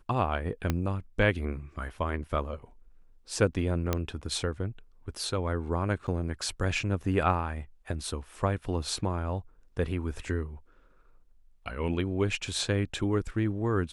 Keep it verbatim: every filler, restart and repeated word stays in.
"I am not begging, my fine fellow," said the unknown to the servant, with so ironical an expression of the eye and so frightful a smile that he withdrew. "I only wish to say two or three words